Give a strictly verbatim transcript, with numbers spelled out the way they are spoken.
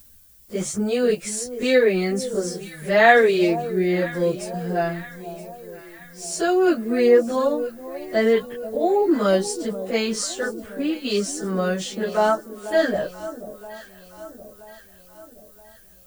This new experience was very agreeable to her. So agreeable that it almost effaced her previous emotion about Philip.